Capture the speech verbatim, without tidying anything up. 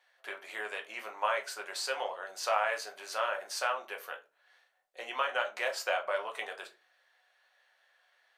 to hear that even mics that are similar in size and design sound different. And you might not guess that by looking at this.